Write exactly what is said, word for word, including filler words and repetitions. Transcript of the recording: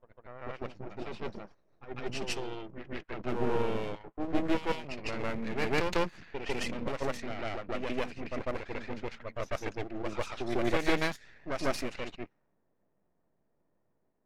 Hay mucho espectáculo público, gran evento, pero sin embargo las plantillas principales, por ejemplo, son capaces de cubrir bajas jubilaciones, las infraestructuras